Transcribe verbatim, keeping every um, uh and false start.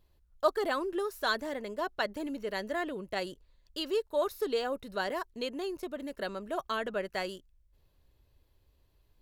ఒక రౌండ్లో సాధారణంగా పద్దెనిమిది రంధ్రాలు ఉంటాయి, ఇవి కోర్సు లేఅవుట్ ద్వారా నిర్ణయించబడిన క్రమంలో ఆడబడతాయి.